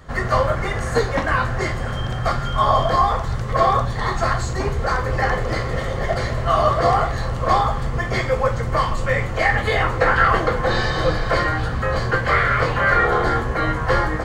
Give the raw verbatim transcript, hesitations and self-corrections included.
You know the hit singing out there. Uh-huh, uh, try to sleep driving down here. Uh-huh, uh, now give me what you promised me. Get it down.